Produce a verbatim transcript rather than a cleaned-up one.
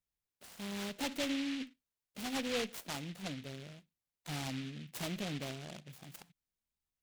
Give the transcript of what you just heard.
呃，它跟它那个传统的，嗯，传统的我想想，